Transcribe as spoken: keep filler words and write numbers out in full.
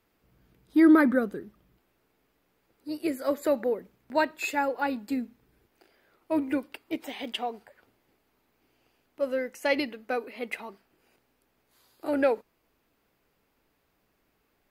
Hear my brother. He is oh so bored. What shall I do? Oh look, it's a hedgehog. Brother excited about hedgehog. Oh no.